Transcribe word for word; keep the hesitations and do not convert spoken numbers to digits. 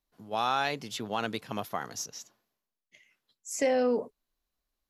Why did you want to become a pharmacist? So